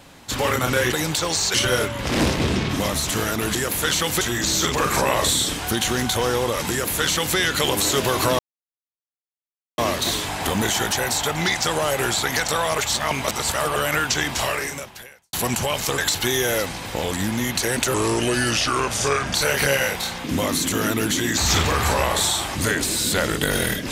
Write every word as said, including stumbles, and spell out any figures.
Sporting on eight until six. Monster Energy official Supercross, featuring Toyota, the official vehicle of Supercross. Don't miss your chance to meet the riders and get their autos on at the Monster Energy Party in the pit from twelve to six p m All you need to enter early is your event ticket. Monster Energy Supercross this Saturday.